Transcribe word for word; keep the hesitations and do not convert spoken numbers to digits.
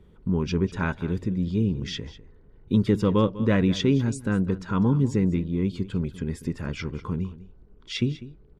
موجب تغییرات دیگه‌ای میشه. این کتابا دریچه‌ای هستن به تمام زندگیایی که تو میتونستی تجربه کنی. چی؟